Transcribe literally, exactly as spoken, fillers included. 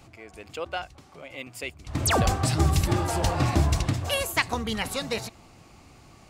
que es del Chota en Save Me. Esa combinación de